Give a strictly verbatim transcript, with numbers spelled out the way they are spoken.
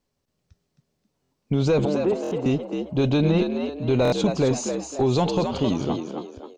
Nous avons décidé de donner de la souplesse aux entreprises.